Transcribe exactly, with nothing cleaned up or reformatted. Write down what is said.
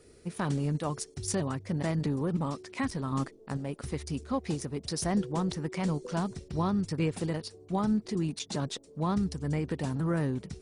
family and dogs, so I can then do a marked catalogue and make fifty copies of it to send one to the kennel club, one to the affiliate, one to each judge, one to the neighbour down the road,